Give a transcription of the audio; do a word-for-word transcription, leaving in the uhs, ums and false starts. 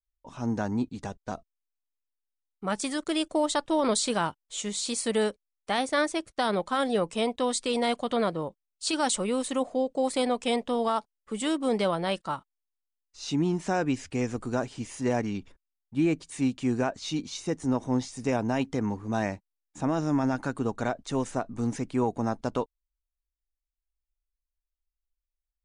判断に至った。まちづくり公社等の市が出資する第三セクターの管理を検討していないことなど、市が所有する方向性の検討が不十分ではないか。市民サービス継続が必須であり、利益追求が市施設の本質ではない点も踏まえ、様々な角度から調査・分析を行ったと